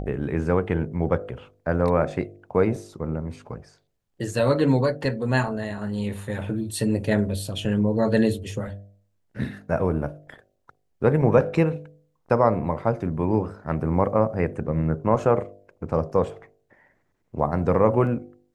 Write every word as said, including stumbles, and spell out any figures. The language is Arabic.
ال- الزواج المبكر، هل هو شيء كويس ولا مش كويس؟ الزواج المبكر بمعنى يعني في حدود سن كام؟ بس عشان الموضوع ده نسبي شوية. لا اقول لك. الزواج المبكر، طبعا مرحلة البلوغ عند المرأة هي بتبقى من اتناشر ل تلتاشر، وعند الرجل